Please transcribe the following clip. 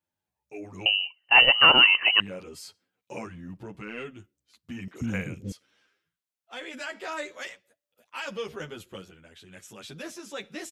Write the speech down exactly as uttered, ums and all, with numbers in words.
Oh no. At us. Are you prepared? Be in good hands. I mean, that guy, I'll vote for him as president, actually, next election. This is like, this